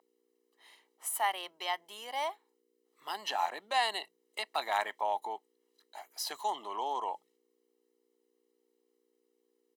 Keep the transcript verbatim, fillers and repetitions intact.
Sarebbe a dire mangiare bene e pagare poco. Secondo loro